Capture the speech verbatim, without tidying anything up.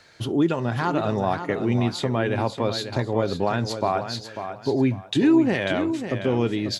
We don't know how to unlock it. We need somebody to help us take away the blind spots. But we do have abilities